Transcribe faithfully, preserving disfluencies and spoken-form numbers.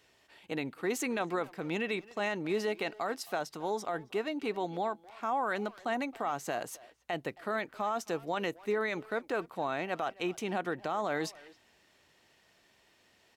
An increasing number of community-planned music and arts festivals are giving people more power in the planning process. At the current cost of one Ethereum crypto coin, about eighteen hundred dollars,